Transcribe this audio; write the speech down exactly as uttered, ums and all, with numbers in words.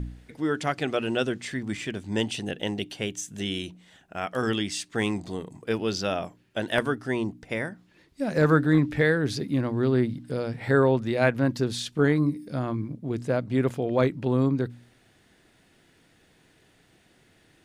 We were talking about another tree we should have mentioned that indicates the uh, early spring bloom. It was uh, an evergreen pear? Yeah, evergreen pears, you know, really uh, herald the advent of spring um, with that beautiful white bloom. They're